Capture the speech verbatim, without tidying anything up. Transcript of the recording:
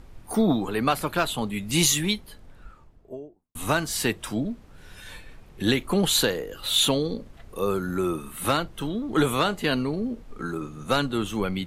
cours, les masterclass sont du dix-huit au vingt-sept août. Les concerts sont euh, le vingt août, le vingt et un août, le vingt-deux août à midi.